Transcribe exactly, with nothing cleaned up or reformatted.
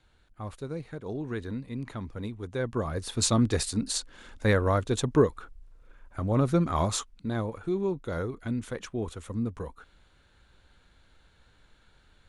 After they had all ridden in company with their brides for some distance, they arrived at a brook, and one of them asked, "Now who will go and fetch water from the brook?"